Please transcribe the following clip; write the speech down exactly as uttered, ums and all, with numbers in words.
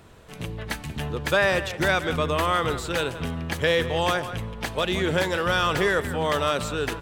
The badge grabbed me by the arm and said, "Hey, boy, what are you hanging around here for?" And I said,